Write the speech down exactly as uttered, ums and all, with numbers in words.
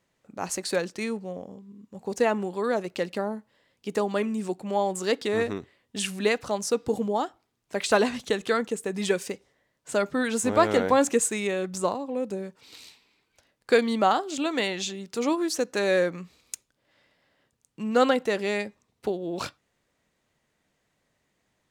ma sexualité ou mon, mon côté amoureux avec quelqu'un qui était au même niveau que moi. On dirait que mm-hmm. je voulais prendre ça pour moi. Fait que j'étais allée avec quelqu'un que c'était déjà fait. C'est un peu... Je sais ouais, pas à quel ouais. point est-ce que c'est euh, bizarre, là, de... comme image, là, mais j'ai toujours eu cette euh, non-intérêt pour